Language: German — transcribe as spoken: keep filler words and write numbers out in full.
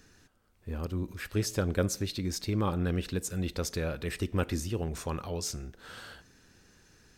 Ja, du sprichst ja ein ganz wichtiges Thema an, nämlich letztendlich das der, der Stigmatisierung von außen.